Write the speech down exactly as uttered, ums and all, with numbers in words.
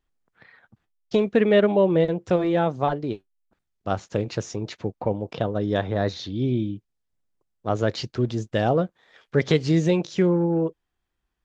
Que em primeiro momento eu ia avaliar bastante assim, tipo, como que ela ia reagir, as atitudes dela, porque dizem que o,